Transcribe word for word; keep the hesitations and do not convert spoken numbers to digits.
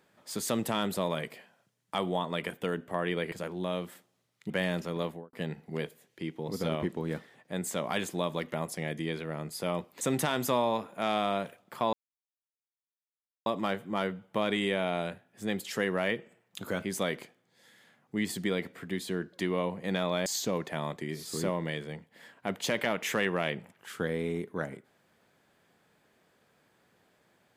So sometimes I'll like, I want like a third party, like, because I love bands. I love working with people. With so, other people, yeah. And so I just love like bouncing ideas around. So sometimes I'll uh, call up my, my buddy, uh, his name's Trey Wright. Okay. He's like, we used to be like a producer duo in L A. So talented. He's Sweet. so amazing. I check out Trey Wright. Trey Wright.